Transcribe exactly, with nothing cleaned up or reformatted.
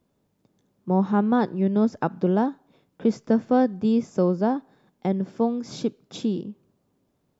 Mohamed Eunos Abdullah Christopher De Souza and Fong Sip Chee